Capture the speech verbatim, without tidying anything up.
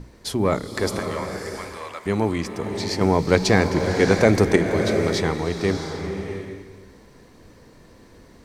Sua Castagnoli, quando l'abbiamo visto ci siamo abbracciati perché da tanto tempo ci conosciamo, ai tempi